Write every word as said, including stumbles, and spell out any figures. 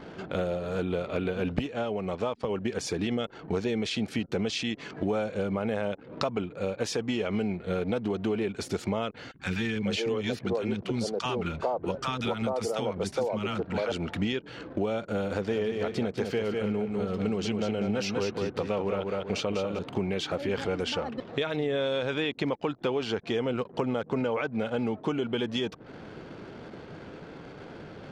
البيئة والنظافة والبيئة السليمة، وهذا ماشيين فيه التمشي. ومعناها قبل أسابيع من ندوة دولية للاستثمار، هذا مشروع يثبت أن تونس قابلة وقادرة أن تستوعب استثمارات بالحجم الكبير، وهذا يعطينا تفاؤل أنه من واجبنا أن نشكر هذه التظاهرة وإن شاء الله تكون ناجحة في آخر هذا الشهر. يعني هذا كما قلت توجه كامل، قلنا كنا وعدنا أنه كل البلديات